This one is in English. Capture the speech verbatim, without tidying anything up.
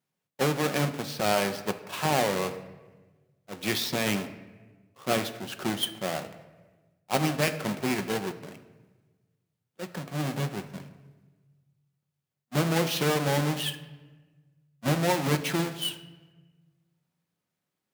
overemphasize the power of just saying Christ was crucified. I mean, that completed everything. That completed everything. No more ceremonies. No more rituals.